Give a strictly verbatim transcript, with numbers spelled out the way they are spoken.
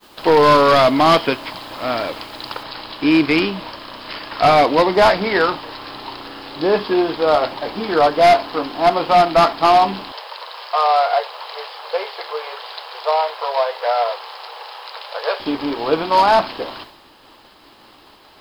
For our uh, Mazda uh, E V. Uh, what we got here, this is uh, a heater I got from Amazon dot com. Uh, I, it's basically it's designed for like, uh, I guess if you live in Alaska.